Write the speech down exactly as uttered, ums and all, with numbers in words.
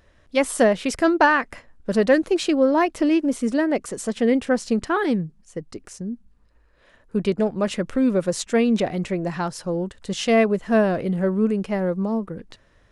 Yes, sir, she's come back, but I don't think she will like to leave Missus Lennox at such an interesting time, said Dixon, who did not much approve of a stranger entering the household to share with her in her ruling care of Margaret.